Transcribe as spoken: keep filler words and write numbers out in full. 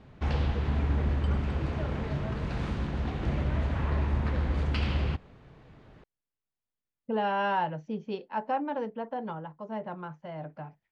Claro, sí, sí. Acá en Mar del Plata no, las cosas están más cerca.